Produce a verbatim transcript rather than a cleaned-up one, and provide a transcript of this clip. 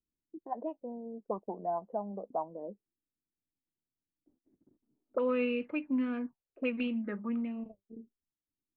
Bạn thích cầu thủ nào trong đội bóng đấy? Tôi thích ờ, Kevin De Bruyne.